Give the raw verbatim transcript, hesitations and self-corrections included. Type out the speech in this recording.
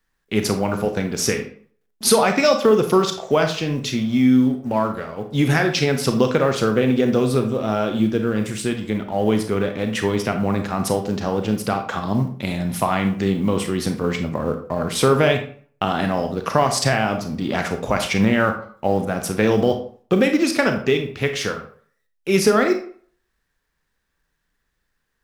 it's a wonderful thing to see. So I think I'll throw the first question to you, Margot. You've had a chance to look at our survey. And again, those of uh, you that are interested, you can always go to edchoice dot morning consult intelligence dot com and find the most recent version of our, our survey uh, and all of the crosstabs and the actual questionnaire. All of that's available. But maybe just kind of big picture. Is there any